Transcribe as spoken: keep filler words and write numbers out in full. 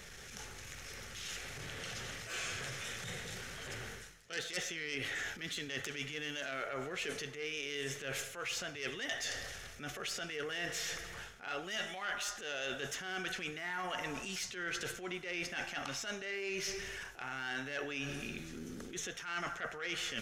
As Jesse mentioned at the beginning of our worship, today is the first Sunday of Lent. And the first Sunday of Lent, uh, Lent marks the, the time between now and Easter. It's the forty days, not counting the Sundays, uh, that we, it's a time of preparation.